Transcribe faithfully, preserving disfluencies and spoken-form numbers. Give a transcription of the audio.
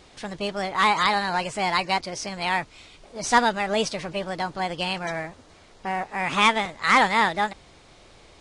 from the people that, I, I don't know, like I said, I've got to assume they are. Some of them at least are from people that don't play the game or, or, or haven't, I don't know, don't